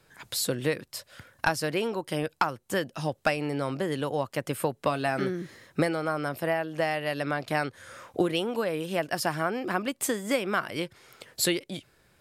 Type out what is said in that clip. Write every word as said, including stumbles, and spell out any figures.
Absolut. Alltså Ringo kan ju alltid hoppa in i någon bil och åka till fotbollen mm. med någon annan förälder. Eller man kan... Och Ringo är ju helt... Alltså han, han blir tio i maj. Så